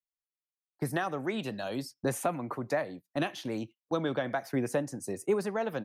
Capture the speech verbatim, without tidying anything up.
Because now the reader knows there's someone called Dave. And actually, when we were going back through the sentences, it was irrelevant.